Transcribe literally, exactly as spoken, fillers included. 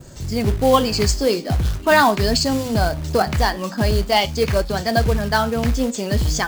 这个玻璃是碎的，会让我觉得生命的短暂。我们可以在这个短暂的过程当中尽情的去享